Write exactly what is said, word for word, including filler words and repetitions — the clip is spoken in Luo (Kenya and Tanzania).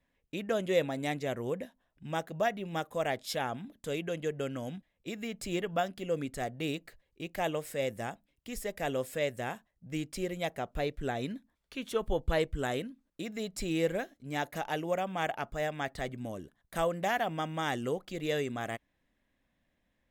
Idonjo e Manyanja Road, mak badi ma koracham to idonjo Donholm, idhi tir bang' kilomita adek, ikalo Fedha, kisekalo Fedha, dhi tir nyaka Pipeline, kichopo Pipeline, idhi tir nyaka aluora mar apaya mar Taj Mall. Kaw ndara mamalo kirieyo Imara.